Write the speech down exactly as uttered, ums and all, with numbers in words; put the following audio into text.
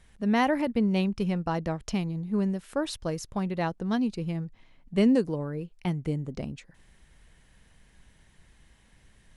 The matter had been named to him by D'Artagnan, who in the first place pointed out the money to him, then the glory, and then the danger.